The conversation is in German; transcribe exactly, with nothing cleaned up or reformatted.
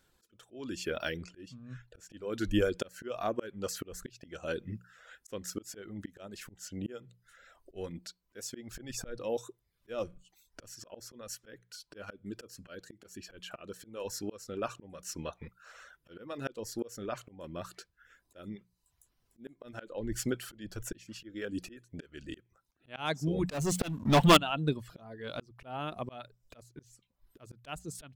Bedrohliche eigentlich, mhm. dass die Leute, die halt dafür arbeiten, das für das Richtige halten, sonst wird es ja irgendwie gar nicht funktionieren. Und deswegen finde ich es halt auch, ja, das ist auch so ein Aspekt, der halt mit dazu beiträgt, dass ich es halt schade finde, aus sowas eine Lachnummer zu machen. Weil wenn man halt aus sowas eine Lachnummer macht, dann nimmt man halt auch nichts mit für die tatsächliche Realität, in der wir leben. Ja gut, so. Das ist dann nochmal eine andere Frage. Also klar, aber das ist, also das ist dann